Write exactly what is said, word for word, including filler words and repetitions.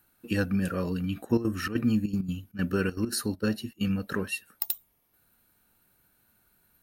І адмірали ніколи в жодній війні не берегли солдатів і матросів.